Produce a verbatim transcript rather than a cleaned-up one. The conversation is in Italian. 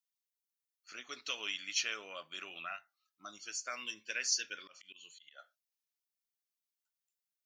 Frequentò il liceo a Verona, manifestando interesse per la filosofia.